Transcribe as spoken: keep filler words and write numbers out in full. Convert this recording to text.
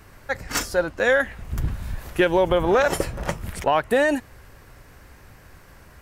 Set it there, give a little bit of a lift, it's locked in.